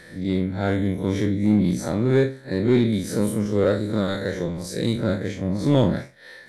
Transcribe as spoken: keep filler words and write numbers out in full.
diyeyim her gün konuşabildiğim bir insandı ve hani böyle bir insanın sonuç olarak yakın arkadaş olması, en yakın arkadaş olması normal.